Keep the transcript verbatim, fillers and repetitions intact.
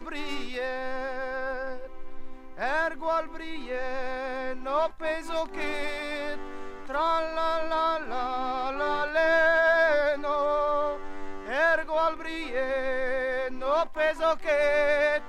brille, ergo al brille, no penso che tra la la la la le no, ergo al brille, no penso che